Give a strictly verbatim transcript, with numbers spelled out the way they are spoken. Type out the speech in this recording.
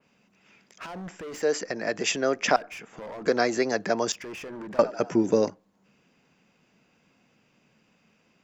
Han faces an additional charge for organising a demonstration without approval.